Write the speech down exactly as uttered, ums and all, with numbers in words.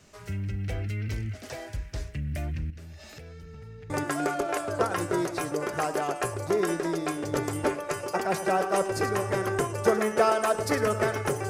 আকাশটা কাঁপছিল কেন, জমিটা নাচছিল কেন,